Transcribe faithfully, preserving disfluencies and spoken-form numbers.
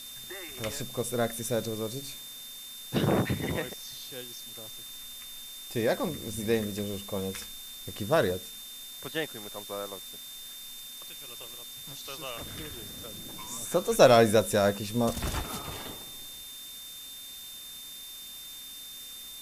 Teraz szybko z reakcji Sage zobaczyć. Siedzi z murasy. Ty, jak on z ideą widział, że już koniec? Jaki wariat. Podziękuj mu tam za elokcję. Co ty fioletowy na to? Za... Co to za realizacja? Jakiś ma...